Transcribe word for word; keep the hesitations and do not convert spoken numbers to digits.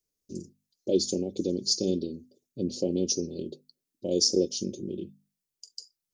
based on academic standing and financial need by a selection committee.